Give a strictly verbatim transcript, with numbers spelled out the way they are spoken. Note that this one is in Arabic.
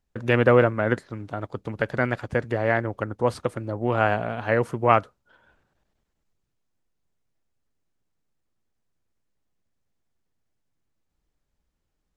كانت جامد أوي لما قالت له انت، انا كنت متأكدة انك هترجع يعني، وكانت واثقة في ان ابوها هيوفي بوعده.